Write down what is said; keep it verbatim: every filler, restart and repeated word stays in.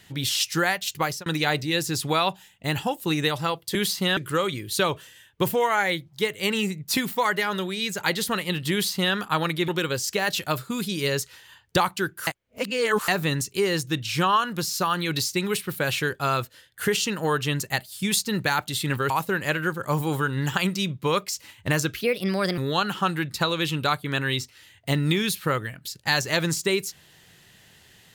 be stretched by some of the ideas as well, and hopefully they'll help boost him, grow you. So before I get any too far down the weeds, I just want to introduce him. I want to give a little bit of a sketch of who he is. Doctor Craig Evans is the John Bisagno Distinguished Professor of Christian Origins at Houston Baptist University, author and editor of over ninety books, and has appeared in more than one hundred television documentaries and news programs. As Evans states,